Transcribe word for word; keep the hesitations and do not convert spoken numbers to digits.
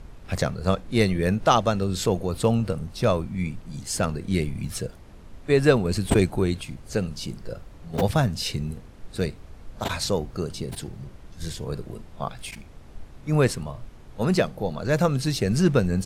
他讲的，然后演员大半都是受过中等教育以上的业余者，被认为是最规矩正经的模范青年，所以大受各界瞩目，就是所谓的文化剧。因为什么？我们讲过嘛，在他们之前，日本人